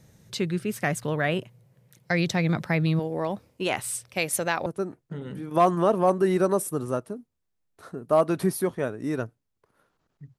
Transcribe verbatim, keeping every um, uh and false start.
to Goofy Sky School, right? Are you talking about Primeval Whirl? Yes. Okay, so that was... Zaten Van var. Van da İran'a sınır zaten. Daha da ötesi yok yani. İran.